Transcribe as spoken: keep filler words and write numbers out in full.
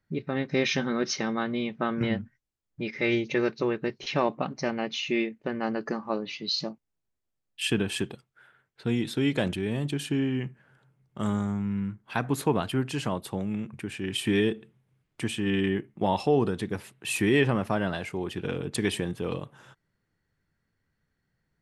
一方面可以省很多钱嘛，另一方面你可以这个作为一个跳板，将来去芬兰的更好的学校。是的，是的，所以所以感觉就是，嗯，还不错吧，就是至少从就是学，就是往后的这个学业上面发展来说，我觉得这个选择